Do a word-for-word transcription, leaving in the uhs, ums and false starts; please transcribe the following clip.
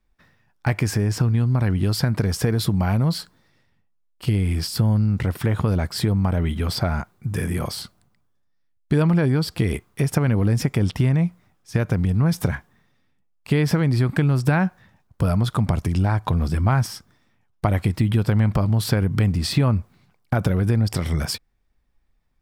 a que se dé esa unión maravillosa entre seres humanos que son reflejo de la acción maravillosa de Dios. Pidámosle a Dios que esta benevolencia que Él tiene sea también nuestra, que esa bendición que Él nos da podamos compartirla con los demás, para que tú y yo también podamos ser bendición a través de nuestra relación.